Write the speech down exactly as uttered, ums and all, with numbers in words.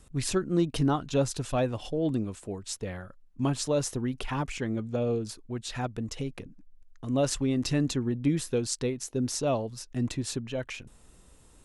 We certainly cannot justify the holding of forts there, much less the recapturing of those which have been taken, unless we intend to reduce those states themselves into subjection.